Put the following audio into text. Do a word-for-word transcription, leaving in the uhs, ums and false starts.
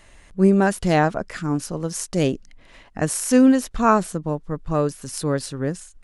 We must have a council of state as soon as possible, proposed the sorceress.